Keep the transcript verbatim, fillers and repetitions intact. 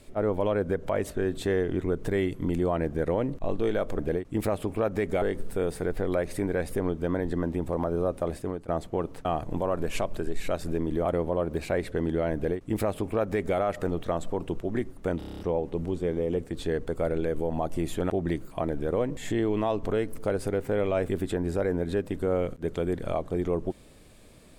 Are o valoare de paisprezece virgulă trei milioane de roni. Al doilea proiect de lei, infrastructura de proiect, se referă la extinderea sistemului de management informatizat al sistemului de transport, a, în valoare de șaptezeci și șase de milioane, are o valoare de șaisprezece milioane de lei. Infrastructura de garaj pentru transportul public, pentru autobuzele electrice pe care le vom achiziționa public, ane de roni, și un alt proiect care se referă la eficientizare energetică de clădiri, a clădirilor publice.